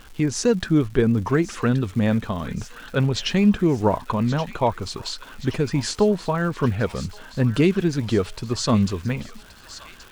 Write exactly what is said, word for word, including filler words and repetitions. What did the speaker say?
He is said to have been the great friend of mankind, and was chained to a rock on Mount Caucasus because he stole fire from heaven and gave it as a gift to the sons of man.